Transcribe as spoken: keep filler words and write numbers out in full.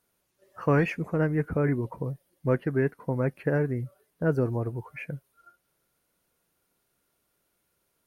خواهش میکنم یه کاری بکن، ما که بهت کمک کردیم، نذار ما رو بکشن.